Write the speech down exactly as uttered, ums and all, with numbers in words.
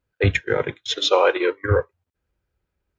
Patriotic Society of Europe.